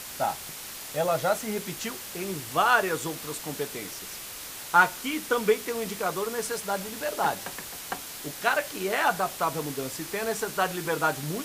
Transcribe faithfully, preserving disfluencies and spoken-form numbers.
Tá. Ela já se repetiu em várias outras competências. Aqui também tem um indicador de necessidade de liberdade. O cara que é adaptável à mudança e tem a necessidade de liberdade muito